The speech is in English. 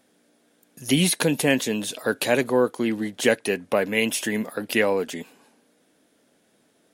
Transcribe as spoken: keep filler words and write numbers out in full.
These contentions are categorically rejected by mainstream archaeology.